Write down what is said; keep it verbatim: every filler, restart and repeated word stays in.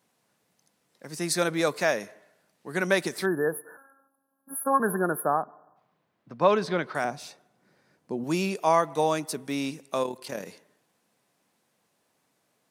Everything's going to be okay. We're going to make it through this. The storm isn't going to stop. The boat is going to crash. But we are going to be okay.